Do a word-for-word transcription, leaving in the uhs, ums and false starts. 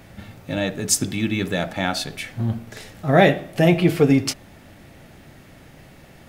And I, it's the beauty of that passage. Mm. All right. Thank you for the